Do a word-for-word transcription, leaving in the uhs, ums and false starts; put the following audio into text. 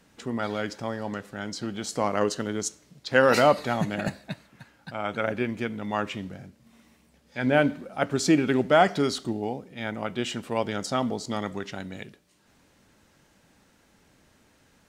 between my legs, telling all my friends who just thought I was going to just tear it up down there, uh, that I didn't get into marching band. And then I proceeded to go back to the school and audition for all the ensembles, none of which I made.